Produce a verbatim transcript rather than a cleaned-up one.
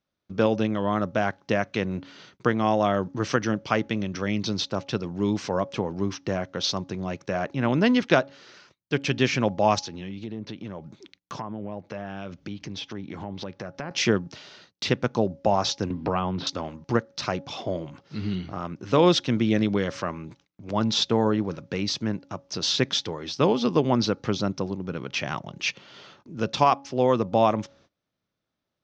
building or on a back deck and bring all our refrigerant piping and drains and stuff to the roof or up to a roof deck or something like that. You know, and then you've got the traditional Boston, you know, you get into, you know, Commonwealth Avenue, Beacon Street, your homes like that. That's your typical Boston brownstone brick type home. Mm-hmm. Um, those can be anywhere from one story with a basement up to six stories. Those are the ones that present a little bit of a challenge. The top floor, the bottom